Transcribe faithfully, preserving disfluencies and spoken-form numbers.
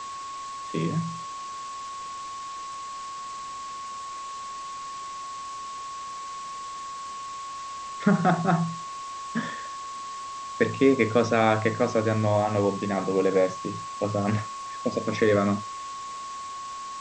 Sì. Perché? Che cosa, che cosa ti hanno, hanno combinato quelle vesti? Cosa, cosa facevano?